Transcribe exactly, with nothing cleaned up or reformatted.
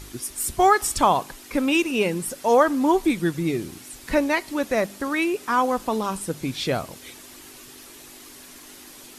sports talk, comedians, or movie reviews. Connect with that three-hour philosophy show.